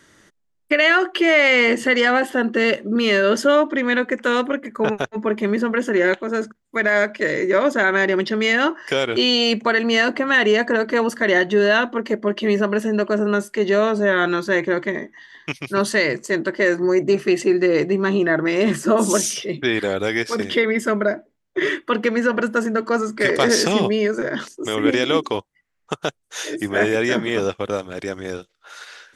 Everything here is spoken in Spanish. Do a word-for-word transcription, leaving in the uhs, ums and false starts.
Creo que sería bastante miedoso, primero que todo, porque como porque mi hombre haría cosas fuera que yo, o sea, me daría mucho miedo. Claro. Y por el miedo que me daría, creo que buscaría ayuda, porque porque mis hombres haciendo cosas más que yo, o sea, no sé, creo que, no sé, siento que es muy difícil de, de imaginarme eso, porque, Sí, la verdad que sí. porque mi sombra, porque mi sombra está haciendo cosas ¿Qué que sin pasó? mí, o sea, Me volvería sí, loco y me daría exacto. miedo, es verdad, me daría miedo.